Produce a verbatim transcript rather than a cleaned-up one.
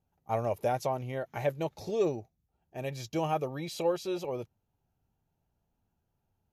I don't know if that's on here. I have no clue, and I just don't have the resources or the